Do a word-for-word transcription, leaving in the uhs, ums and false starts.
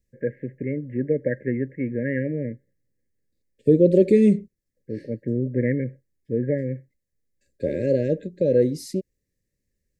Até surpreendido, até acredito que ganhamos, mano. Foi contra quem? Foi contra o Grêmio, dois a um. Caraca, cara, aí sim.